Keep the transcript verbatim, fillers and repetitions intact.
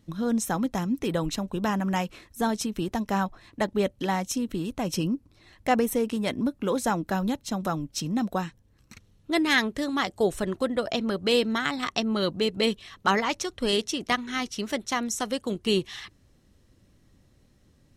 hơn sáu mươi tám tỷ đồng trong quý ba năm nay do chi phí tăng cao, đặc biệt là chi phí tài chính. ca bê xê ghi nhận mức lỗ ròng cao nhất trong vòng chín năm qua. Ngân hàng Thương mại Cổ phần Quân đội em bê, mã là em bê bê, báo lãi trước thuế chỉ tăng hai phẩy chín phần trăm so với cùng kỳ.